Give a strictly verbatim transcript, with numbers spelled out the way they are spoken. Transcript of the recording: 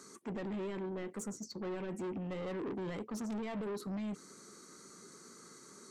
كده اللي هي القصص الصغيرة دي، القصص اللي هي بالرسومات.